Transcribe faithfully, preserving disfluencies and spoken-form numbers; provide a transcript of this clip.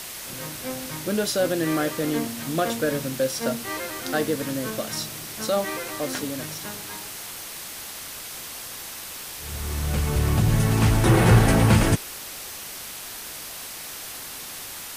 Windows seven, in my opinion, much better than Vista. I give it an A plus. So, I'll see you next time.